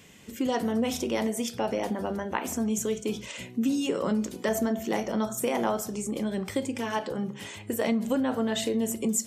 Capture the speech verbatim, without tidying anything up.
das Gefühl hat, man möchte gerne sichtbar werden, aber man weiß noch nicht so richtig wie, und dass man vielleicht auch noch sehr laut so diesen inneren Kritiker hat. Und es ist ein wunder, wunderschönes, inspirierendes